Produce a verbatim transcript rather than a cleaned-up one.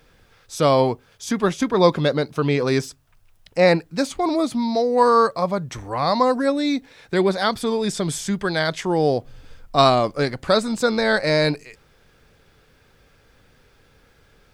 So super, super low commitment for me at least. And this one was more of a drama, really. There was absolutely some supernatural uh, like a presence in there, and it,